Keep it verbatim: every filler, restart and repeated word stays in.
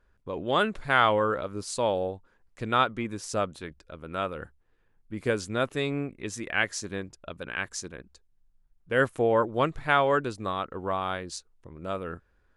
But one power of the soul cannot be the subject of another, because nothing is the accident of an accident. Therefore, one power does not arise from another.